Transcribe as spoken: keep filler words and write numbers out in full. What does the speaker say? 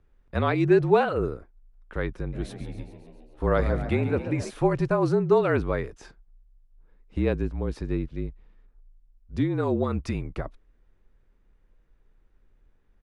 And I did well, cried Tendrusky, for I have gained at least forty thousand dollars by it. He added more sedately, Do you know one thing, Captain?